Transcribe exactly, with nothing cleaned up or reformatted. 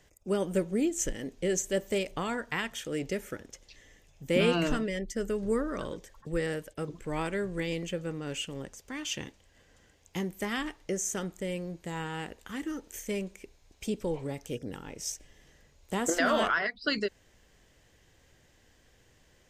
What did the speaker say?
Well, the reason is that they are actually different. They mm. come into the world with a broader range of emotional expression. And that is something that I don't think people recognize. That's no, not... I actually did.